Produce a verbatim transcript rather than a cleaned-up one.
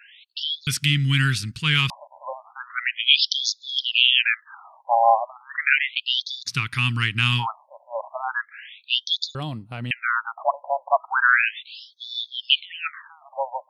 this game winners and playoffs dot com right now. Your own. I mean,